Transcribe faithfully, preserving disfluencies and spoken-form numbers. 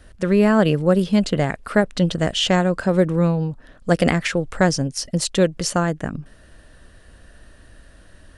The reality of what he hinted at crept into that shadow-covered room like an actual presence and stood beside them.